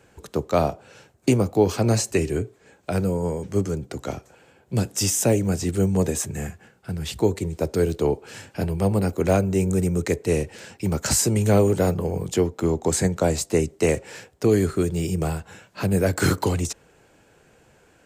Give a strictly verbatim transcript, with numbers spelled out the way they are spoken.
とか、今こう話しているあの部分とか、まあ実際今自分もですね、あの飛行機に例えると、あの間もなくランディングに向けて、今霞ヶ浦の上空をこう旋回していて、どういうふうに今羽田空港に